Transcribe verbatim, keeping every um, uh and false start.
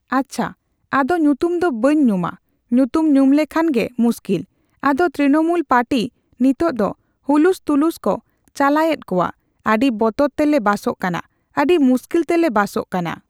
ᱟᱪᱪᱷᱟ ᱟᱫᱚ ᱧᱩᱛᱩᱢ ᱫᱚ ᱵᱟᱹᱧ ᱧᱩᱢᱟ, ᱧᱩᱛᱩᱢ ᱧᱩᱢ ᱞᱮᱠᱷᱟᱱ ᱜᱮ ᱢᱩᱥᱠᱤᱞ᱾ ᱟᱫᱚ ᱛᱨᱤᱱᱢᱩᱞ ᱯᱟᱴᱤ ᱱᱤᱛᱳᱜ ᱫᱚ ᱦᱩᱞᱩᱥ ᱛᱩᱞᱩᱥ ᱠᱚ ᱪᱟᱞᱟᱭᱮᱫ ᱠᱚᱣᱟ, ᱟᱹᱰᱤ ᱵᱚᱛᱚᱨ ᱛᱮᱞᱮ ᱵᱟᱥᱚᱜ ᱠᱟᱱᱟ, ᱟᱹᱰᱤ ᱢᱩᱥᱠᱤᱞ ᱛᱮᱞᱮ ᱵᱟᱥᱚᱜ ᱠᱟᱱᱟ᱾